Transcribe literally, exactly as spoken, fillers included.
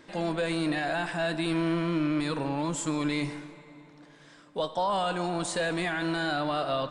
بين أحد من رسله وقالوا سمعنا وأطعنا